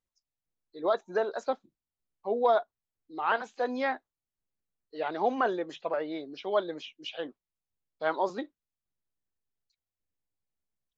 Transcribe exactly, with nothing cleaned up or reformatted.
الوقت ده للاسف هو معاه ناس ثانيه، يعني هم اللي مش طبيعيين، مش هو اللي مش مش حلو. فاهم قصدي؟